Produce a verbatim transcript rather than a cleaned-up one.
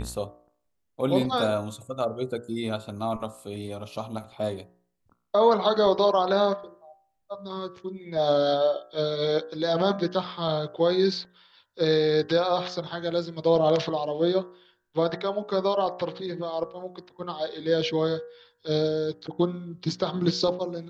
قصة. قول لي انت والله، مواصفات عربيتك ايه عشان نعرف ايه ارشح لك حاجة. أول حاجة بدور عليها في إنها تكون آه، آه، الأمان بتاعها كويس. آه، ده أحسن حاجة لازم أدور عليها في العربية. بعد كده ممكن أدور على الترفيه بقى. عربية ممكن تكون عائلية شوية، آه، تكون تستحمل السفر، لأن